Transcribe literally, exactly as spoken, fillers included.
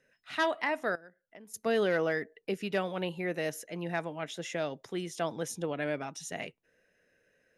However, and spoiler alert, if you don't want to hear this and you haven't watched the show, please don't listen to what I'm about to say.